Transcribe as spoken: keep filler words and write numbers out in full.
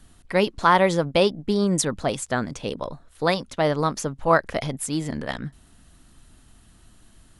Great platters of baked beans were placed on the table, flanked by the lumps of pork that had seasoned them.